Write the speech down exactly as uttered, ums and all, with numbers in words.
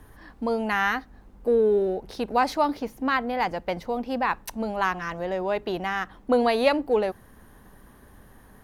มึงนะกูคิดว่าช่วงคริสต์มาสนี่แหละจะเป็นช่วงที่แบบมึงลางานไว้เลยเว้ยปีหน้ามึงมาเยี่ยมกูเลย